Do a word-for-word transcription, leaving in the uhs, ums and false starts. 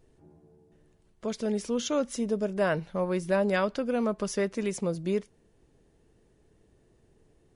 Poštovani slušalci, dobar dan. Ovo izdanje Autograma posvetili smo zbirci